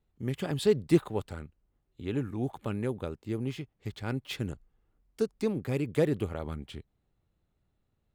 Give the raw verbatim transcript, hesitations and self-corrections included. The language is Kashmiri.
مےٚ چھ امہ سۭتۍ دِکھ وۄتھان ییٚلہ لوٗکھ پننیو غلطیو نش ہیٚچھان چھنہٕ تہٕ تم گر گر دہراوان چھ۔